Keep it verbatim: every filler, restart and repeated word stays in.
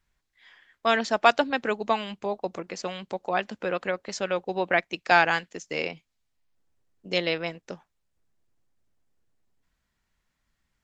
Bueno, los zapatos me preocupan un poco porque son un poco altos, pero creo que solo ocupo practicar antes de, del evento.